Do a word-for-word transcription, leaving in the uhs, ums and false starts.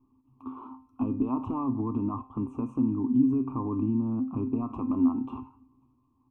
Alberta wurde nach Prinzessin Luise Caroline Alberta benannt.